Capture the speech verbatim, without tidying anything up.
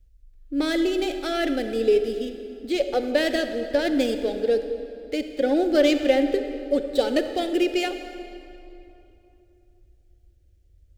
माली ने हार मन्नी लेदी ही जे अंबै दा बूह्टा नेईं पौंगरग ते त्र'ऊं ब'रें परैंत्त ओह् चानक पौंगरी पेआ।